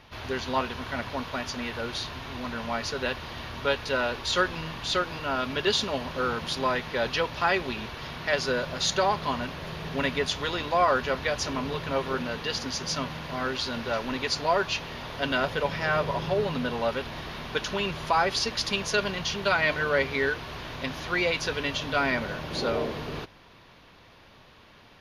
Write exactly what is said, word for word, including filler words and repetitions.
there's a lot of different kind of corn plants in any of those. You're wondering why I said that. But uh, certain certain uh, medicinal herbs like uh, Joe Pye weed has a, a stalk on it. When it gets really large, I've got some I'm looking over in the distance at some of ours, and uh, when it gets large enough, it'll have a hole in the middle of it between five sixteenths of an inch in diameter right here and three eighths of an inch in diameter. So